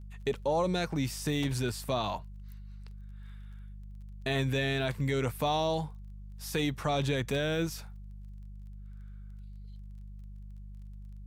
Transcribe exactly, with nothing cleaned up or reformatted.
it automatically saves this file. And then I can go to File, Save Project As.